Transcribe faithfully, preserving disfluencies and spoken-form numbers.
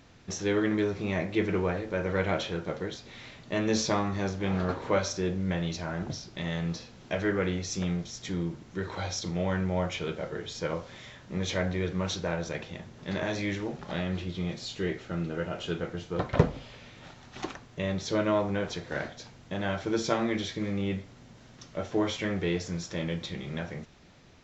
Today we're going to be looking at Give It Away by the Red Hot Chili Peppers, and this song has been requested many times, and everybody seems to request more and more Chili Peppers, so I'm going to try to do as much of that as I can. And as usual, I am teaching it straight from the Red Hot Chili Peppers book, and so I know all the notes are correct. And uh, for this song, you're just going to need a four-string bass and standard tuning, nothing.